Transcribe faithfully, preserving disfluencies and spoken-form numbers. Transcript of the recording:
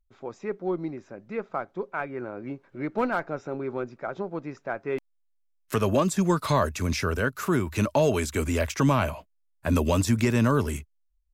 forcé pour le ministre de facto Ariel Henry répondre à ensemble revendication protestataire. For the ones who work hard to ensure their crew can always go the extra mile, and the ones who get in early